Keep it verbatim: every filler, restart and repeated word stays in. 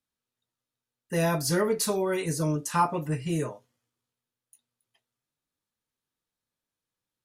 The observatory is on top of the hill.